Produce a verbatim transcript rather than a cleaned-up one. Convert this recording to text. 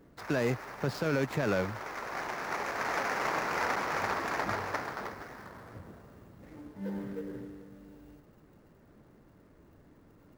Display for solo cello.